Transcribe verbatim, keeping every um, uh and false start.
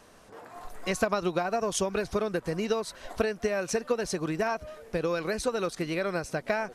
Esta madrugada dos hombres fueron detenidos frente al cerco de seguridad, pero el resto de los que llegaron hasta acá